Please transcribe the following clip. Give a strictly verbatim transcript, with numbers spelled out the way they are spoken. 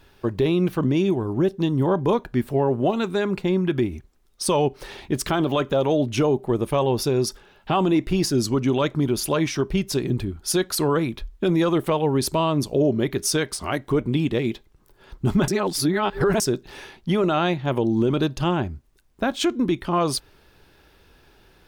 ordained for me were written in your book before one of them came to be. So it's kind of like that old joke where the fellow says, how many pieces would you like me to slice your pizza into, six or eight? And the other fellow responds, oh, make it six. I couldn't eat eight. No matter how else you address it, you and I have a limited time. That shouldn't be cause